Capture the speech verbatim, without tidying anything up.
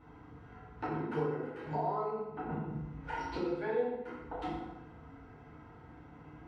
We put it on to the fitting.